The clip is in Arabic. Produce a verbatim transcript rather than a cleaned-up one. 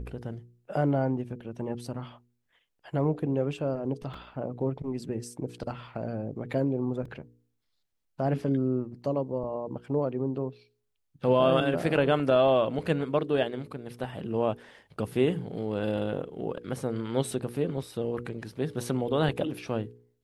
فكرة تانية. انا عندي فكرة تانية بصراحة. احنا ممكن يا باشا نفتح كوركينج سبيس، نفتح آه، مكان للمذاكرة. عارف الطلبة مخنوقة اليومين دول، هو فاهم فكرة بقى. جامدة. اه ممكن برضو يعني ممكن نفتح اللي هو كافيه و... ومثلا نص كافيه نص وركينج سبيس، بس الموضوع ده هيكلف شوية.